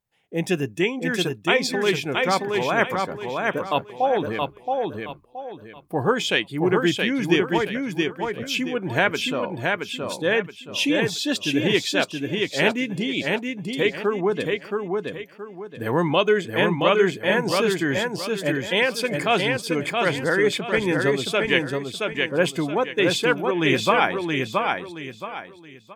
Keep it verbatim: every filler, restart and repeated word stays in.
into the dangers into the and dangers isolation of tropical Africa that appalled him. Appalled him. Appalled him. For her sake, he would have refused the appointment, but she wouldn't have it so. Instead, she insisted that he accepted, that he accepted, and indeed, and indeed, take her with him. Take her with him. There were mothers and brothers and sisters and sisters, aunts and cousins to express various opinions on the subject. On the subject, but as to what they severally advised.